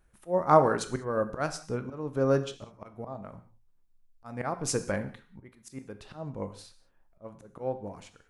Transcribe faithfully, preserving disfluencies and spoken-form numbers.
four hours, we were abreast the little village of Aguano. On the opposite bank, we could see the tambos of the gold washers.